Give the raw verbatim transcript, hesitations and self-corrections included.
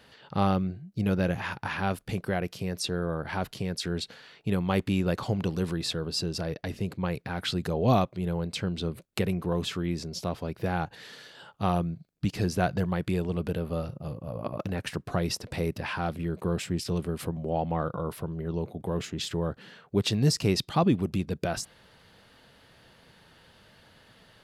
um, you know, that ha- have pancreatic cancer or have cancers, you know, might be like home delivery services, I, I think might actually go up, you know, in terms of getting groceries and stuff like that. Um, because that there might be a little bit of a, a, a an extra price to pay to have your groceries delivered from Walmart or from your local grocery store, which in this case probably would be the best.